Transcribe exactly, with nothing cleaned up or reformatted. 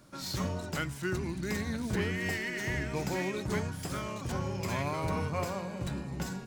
and fill me with the Holy Ghost.